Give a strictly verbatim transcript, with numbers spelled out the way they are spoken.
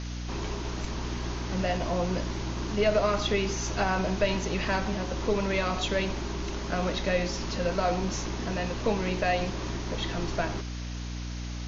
And then on the other arteries um, and veins that you have, you have the pulmonary artery, um, which goes to the lungs, and then the pulmonary vein, which comes back.